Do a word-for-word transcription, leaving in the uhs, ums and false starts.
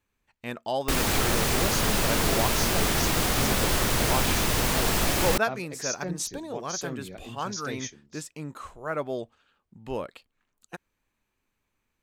and all the materials listed. I've watched Well, with that being said, I've been spending a lot of time just pondering this incredible book.